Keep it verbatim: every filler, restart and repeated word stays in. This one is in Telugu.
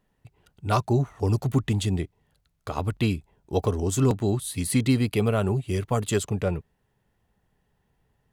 నాకు వణుకు పుట్టించింది, కాబట్టి ఒక రోజులోపు సీసీటీవీ కెమెరాను ఏర్పాటు చేసుకుంటాను.